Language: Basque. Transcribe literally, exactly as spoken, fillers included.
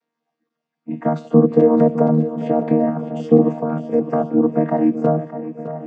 Ikasturte honetan xakea, surfa eta urpekaritza